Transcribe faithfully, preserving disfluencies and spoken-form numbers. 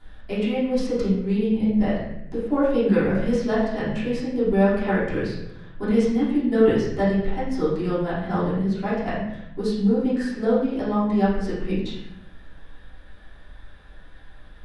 Adrian was sitting reading in bed, the forefinger of his left hand tracing the Braille characters, when his nephew noticed that a pencil the old man held in his right hand was moving slowly along the opposite page.